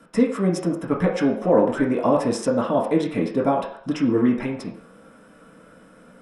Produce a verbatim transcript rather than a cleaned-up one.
Take, for instance, the perpetual quarrel between the artists and the half-educated about literary painting.